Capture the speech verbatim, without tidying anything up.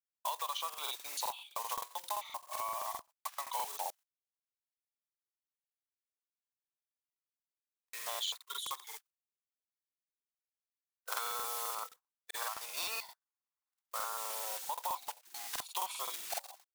اقدر اشغل الاثنين صح. لو شغلتهم صح هبقى مكان قوي طبعا. ماشي السؤال حلو. آه يعني ايه آه مطبخ مفتوح في المطعم؟